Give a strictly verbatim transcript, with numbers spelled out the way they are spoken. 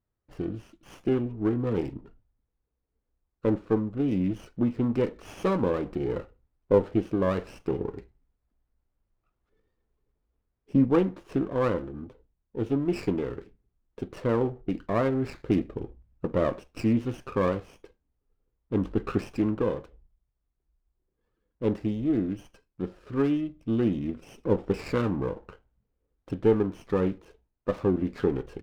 still remain, and from these we can get some idea of his life story. He went to Ireland as a missionary to tell the Irish people about Jesus Christ and the Christian God, and he used the three leaves of the shamrock to demonstrate the Holy Trinity.